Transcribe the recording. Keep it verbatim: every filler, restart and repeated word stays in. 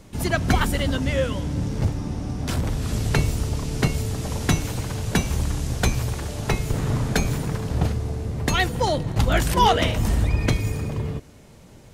To deposit in the mill. I'm full. Where's Molly?